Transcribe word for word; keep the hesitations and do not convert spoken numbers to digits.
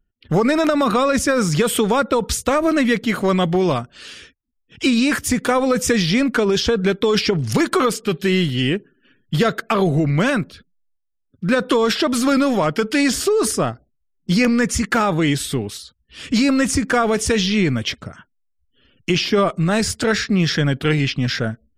Вони не намагалися з'ясувати обставини, в яких вона була. І їх цікавила ця жінка лише для того, щоб використати її як аргумент для того, щоб звинуватити Ісуса. Їм не цікавий Ісус. Їм не цікава ця жіночка. І що найстрашніше, найтрагічніше,